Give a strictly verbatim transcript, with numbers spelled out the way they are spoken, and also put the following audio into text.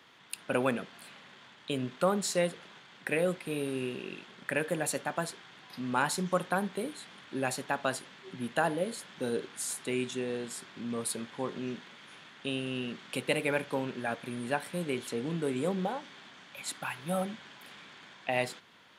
Pero bueno, entonces creo que, creo que las etapas más importantes, las etapas vitales, the stages most important, y que tiene que ver con el aprendizaje del segundo idioma, español, es